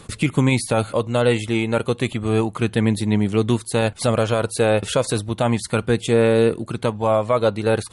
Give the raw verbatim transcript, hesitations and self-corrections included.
W kilku miejscach odnaleźli narkotyki, były ukryte między innymi w lodówce, w zamrażarce, w szafce z butami, w skarpecie ukryta była waga dealerska.